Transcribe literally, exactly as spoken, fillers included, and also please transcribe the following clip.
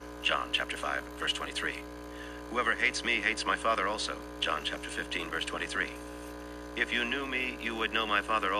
John chapter five, verse twenty-three. Whoever hates me hates my Father also. John chapter fifteen, verse twenty-three. If you knew me, you would know my Father also.